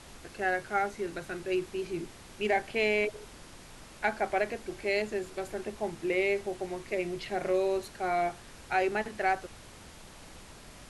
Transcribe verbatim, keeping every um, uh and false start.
quedar acá sí es bastante difícil. Mira que acá para que tú quedes es bastante complejo, como que hay mucha rosca, hay maltrato.